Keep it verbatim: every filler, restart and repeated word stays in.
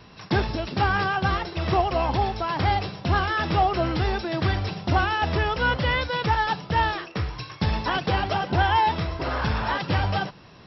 This is my life, I'm gonna hold my head. I'm gonna live it with pride till the day that I die. I got my pride, I got my